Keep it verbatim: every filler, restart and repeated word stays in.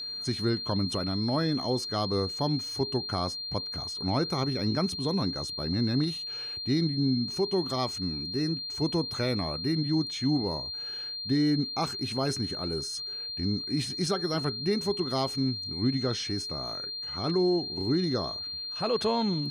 Herzlich willkommen zu einer neuen Ausgabe vom Fotocast Podcast. Und heute habe ich einen ganz besonderen Gast bei mir, nämlich den Fotografen, den Fototrainer, den YouTuber, den, ach, ich weiß nicht alles, den, ich, ich sage jetzt einfach den Fotografen Rüdiger Scheestag. Hallo Rüdiger. Hallo Tom,